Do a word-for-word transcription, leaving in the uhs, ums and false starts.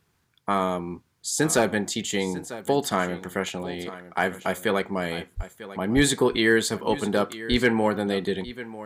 Um, since um, I've been teaching full time and professionally, I've I feel like my I feel like my musical ears have opened up even more than they did in